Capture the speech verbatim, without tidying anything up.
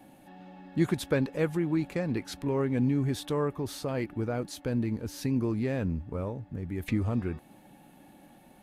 You could spend every weekend exploring a new historical site without spending a single yen, well, maybe a few hundred.